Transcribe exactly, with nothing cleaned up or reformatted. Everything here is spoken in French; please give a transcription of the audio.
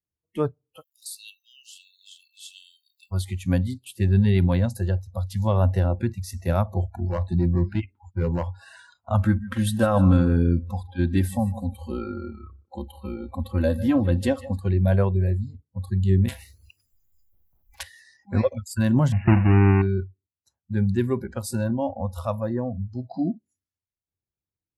Toi, toi, c'est, parce que tu m'as dit, tu t'es donné les moyens, c'est-à-dire tu es parti voir un thérapeute, et cetera, pour pouvoir te développer, pour avoir un peu plus d'armes pour te défendre contre contre contre la vie, on va dire, contre les malheurs de la vie, entre guillemets. Mais moi, personnellement, j'essaie de de me développer personnellement en travaillant beaucoup